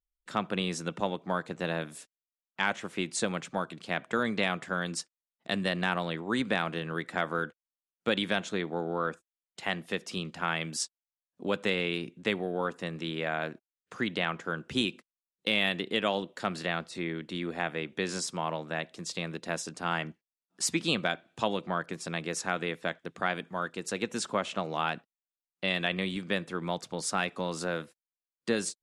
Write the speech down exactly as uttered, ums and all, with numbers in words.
companies in the public market that have atrophied so much market cap during downturns and then not only rebounded and recovered, but eventually were worth ten, fifteen times what they they were worth in the uh, pre-downturn peak. And it all comes down to, do you have a business model that can stand the test of time? Speaking about public markets and I guess how they affect the private markets, I get this question a lot. And I know you've been through multiple cycles of, does